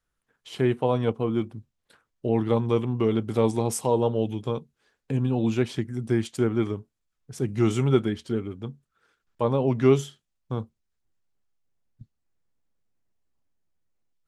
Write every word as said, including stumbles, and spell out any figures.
Şey falan yapabilirdim. Organlarım böyle biraz daha sağlam olduğuna emin olacak şekilde değiştirebilirdim. Mesela gözümü de değiştirebilirdim. Bana o göz... Hı,